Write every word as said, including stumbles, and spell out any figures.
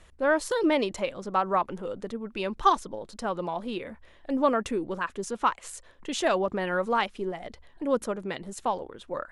There are so many tales about Robin Hood that it would be impossible to tell them all here, and one or two will have to suffice, to show what manner of life he led, and what sort of men his followers were.